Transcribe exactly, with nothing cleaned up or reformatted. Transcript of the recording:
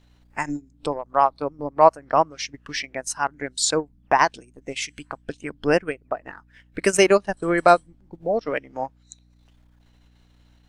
And though Amrat, though Amrat and Galmo should be pushing against Hardrim so badly that they should be completely obliterated by now, because they don't have to worry about Gummodo anymore.